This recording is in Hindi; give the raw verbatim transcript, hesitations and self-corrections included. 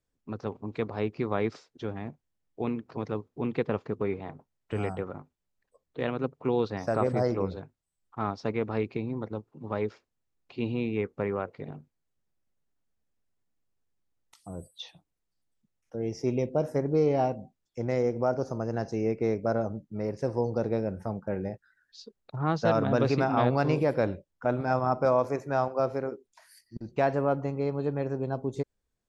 मतलब उनके भाई की वाइफ जो है, उन मतलब उनके तरफ के कोई है, हाँ। रिलेटिव है। तो यार मतलब क्लोज हैं, सगे काफ़ी भाई के। क्लोज हैं। हाँ, सगे भाई के ही, मतलब वाइफ की ही ये परिवार के हैं। अच्छा। तो इसीलिए, पर फिर भी यार इन्हें एक बार तो समझना चाहिए कि एक बार हम मेरे से फोन करके कंफर्म कर लें। स- हाँ सर, और मैं बल्कि बस मैं मैं आऊंगा तो नहीं क्या, कल कल मैं वहां पे ऑफिस में आऊंगा, फिर क्या जवाब देंगे ये मुझे मेरे से बिना पूछे।